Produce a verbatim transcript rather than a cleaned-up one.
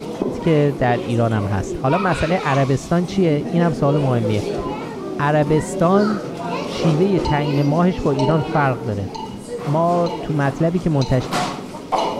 که در ایران هم هست. حالا مسئله عربستان چیه؟ این هم سوال مهمیه. عربستان شیوه تعیین ماهش با ایران فرق داره. ما تو مطلبی که منتشر